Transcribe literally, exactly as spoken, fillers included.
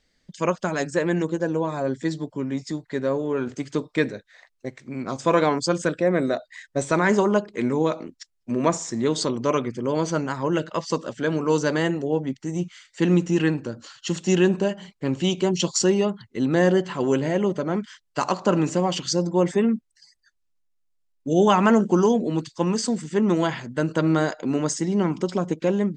اتفرجت على اجزاء منه كده، اللي هو على الفيسبوك واليوتيوب كده والتيك توك كده، لكن اتفرج على مسلسل كامل لا. بس انا عايز اقول لك اللي هو ممثل يوصل لدرجه اللي هو مثلا هقول لك ابسط افلامه اللي هو زمان وهو بيبتدي فيلم طير انت. شوف طير انت، كان فيه كام شخصيه المارد حولها له تمام، بتاع اكتر من سبع شخصيات جوه الفيلم، وهو عملهم كلهم ومتقمصهم في فيلم واحد. ده انت اما الممثلين لما بتطلع تتكلم